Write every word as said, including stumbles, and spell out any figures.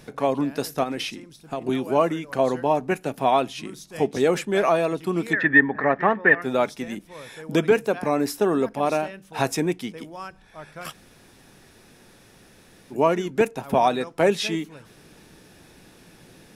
کارون تستانه شي هغوی غواړي کاروبار بیرته فعال شي خو په یو شمېر ایالتونو کې چې دیموکراتان په اقتدار کې دي د بیرته پرانیستلو لپاره هڅې نه کیږي غواړي بیرته فعالیت پیل شي